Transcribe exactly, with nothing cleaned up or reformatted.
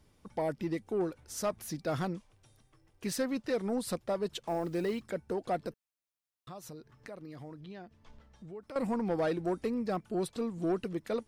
Party ਦੇ ਕੋਲ ਸੱਤ ਸੀਟਾਂ ਹਨ। ਕਿਸੇ ਵੀ ਧਿਰ ਨੂੰ ਸੱਤਾ ਵਿੱਚ ਆਉਣ ਦੇ ਲਈ ਘੱਟੋ ਘੱਟ ਹਾਸਲ ਕਰਨੀਆਂ ਹੋਣਗੀਆਂ। ਵੋਟਰ ਹੁਣ ਮੋਬਾਈਲ ਵੋਟਿੰਗ ਜਾਂ ਪੋਸਟਲ ਵੋਟ ਵਿਕਲਪ